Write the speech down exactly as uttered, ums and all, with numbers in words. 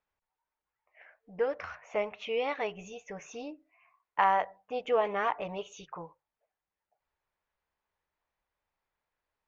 D'autres sanctuaires existent aussi à Tijuana et Mexico.